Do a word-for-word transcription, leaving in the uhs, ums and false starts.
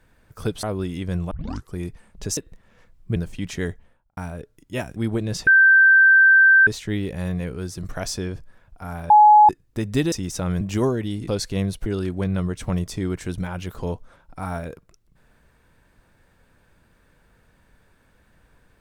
Clips probably even likely to sit in the future. Uh, yeah, we witnessed history and it was impressive. Uh, they did see some majority close games, purely win number twenty-two, which was magical. Uh,